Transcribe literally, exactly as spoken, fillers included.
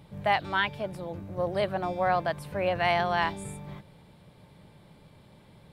that my kids will, will live in a world that's free of A L S.